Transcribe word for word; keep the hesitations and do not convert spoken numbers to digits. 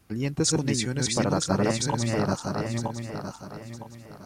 Excelentes condiciones para la tarea encomendada.